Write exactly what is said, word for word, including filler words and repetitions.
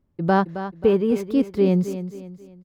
ꯄꯦꯔꯤꯁꯀꯤ trends